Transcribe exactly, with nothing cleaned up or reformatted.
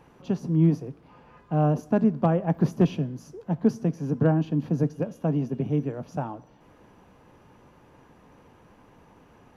just music, uh, studied by acousticians. Acoustics is a branch in physics that studies the behavior of sound.